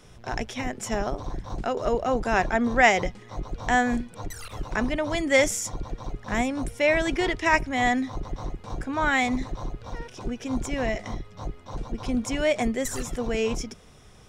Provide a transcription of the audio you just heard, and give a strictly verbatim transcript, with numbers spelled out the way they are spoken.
Uh, I can't tell. Oh, oh, oh god, I'm red. Um, I'm gonna win this. I'm fairly good at Pac-Man. Come on. We can do it. We can do it, and this is the way to do